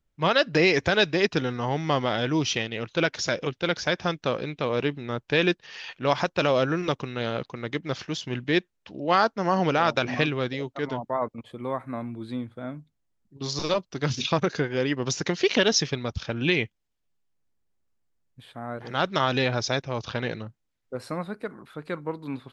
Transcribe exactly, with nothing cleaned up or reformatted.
ما انا اتضايقت، انا اتضايقت لان هم ما قالوش. يعني قلت لك سا... قلت لك ساعتها انت انت وقريبنا التالت، اللي هو حتى لو قالوا لنا كنا كنا جبنا فلوس من البيت وقعدنا معاهم ايوه، القعده كنا الحلوه دي قلنا وكده. مع بعض، مش اللي هو احنا منبوذين، فاهم؟ بالظبط. كانت حركه غريبه، بس كان في كراسي في المدخل ليه؟ مش عارف. احنا قعدنا عليها ساعتها واتخانقنا. بس انا فاكر فاكر برضو ان في